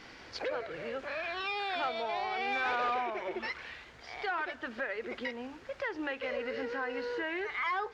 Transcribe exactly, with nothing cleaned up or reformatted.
It's troubling you. Come on now. Start at the very beginning. It doesn't make any difference how you say it.